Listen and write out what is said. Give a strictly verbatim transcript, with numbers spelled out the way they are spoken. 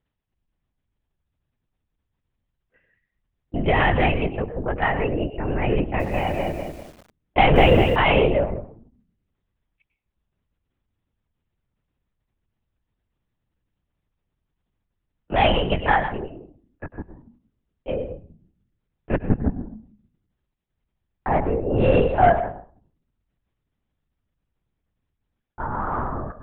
जहाँ जाएंगे सबको बता देंगे कमाई लिखा गया है, ऐसा ही आए लो। मैगी के साथ ही अरे ये और